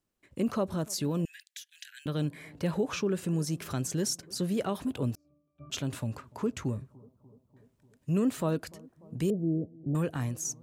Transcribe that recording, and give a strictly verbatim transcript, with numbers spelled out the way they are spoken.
In Kooperation mit unter anderem der Hochschule für Musik Franz Liszt sowie auch mit uns, Deutschlandfunk Kultur. Nun folgt B W null eins.